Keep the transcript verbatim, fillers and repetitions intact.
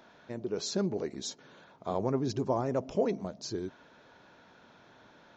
and at assemblies. Uh, one of his divine appointments is